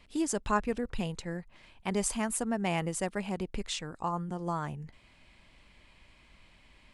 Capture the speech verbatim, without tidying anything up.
He is a popular painter, and as handsome a man as ever had a picture on the line.